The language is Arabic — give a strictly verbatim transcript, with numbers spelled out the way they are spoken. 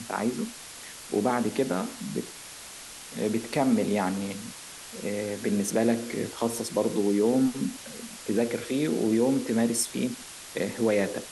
انت عايزه، وبعد كده بت... بتكمل يعني بالنسبة لك تخصص برضو يوم تذاكر فيه ويوم تمارس فيه هواياتك.